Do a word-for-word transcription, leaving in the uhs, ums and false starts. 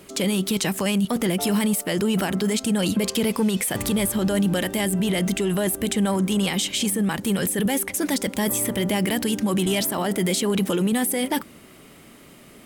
Čenej Keča Foeni, Otelek Iohannis Feldui Vardu Deștinoi, Becchirecu Mixat, Chines Hodoni, Bărăteaz Bilet, Giulvăz, Peciunou, Diniaș și Sân Martinul Sârbesc sunt așteptați să predea gratuit mobilier sau alte deșeuri voluminoase la